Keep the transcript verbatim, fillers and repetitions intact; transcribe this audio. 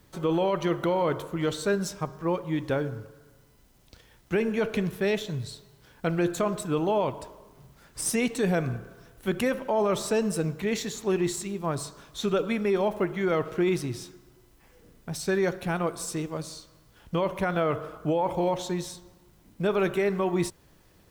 to the Lord your God, for your sins have brought you down. Bring your confessions and return to the Lord. Say to him, forgive all our sins and graciously receive us, so that we may offer you our praises. Assyria cannot save us, nor can our war horses. Never again will we